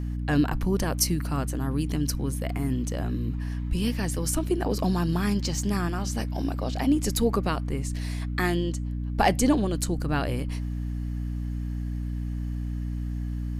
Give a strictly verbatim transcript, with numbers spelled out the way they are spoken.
Um, I pulled out two cards and I read them towards the end. Um, but yeah, guys, there was something that was on my mind just now, and I was like, oh my gosh, I need to talk about this. And but I didn't want to talk about it.